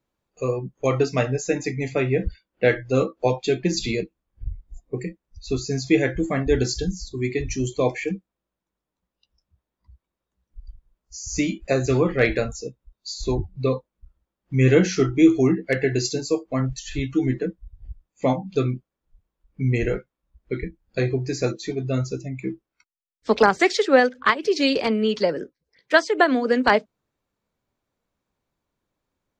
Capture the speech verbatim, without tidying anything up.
uh, what does minus sign signify here? That the object is real. Okay, so since we had to find the distance, so we can choose the option C as our right answer. So the mirror should be held at a distance of zero point three two meter from the mirror. Okay, I hope this helps you with the answer. Thank you. For class six to twelve, I I T J E E and NEET level, trusted by more than five